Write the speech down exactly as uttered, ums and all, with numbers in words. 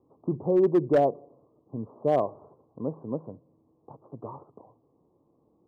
to pay the debt himself. And listen, listen, that's the gospel.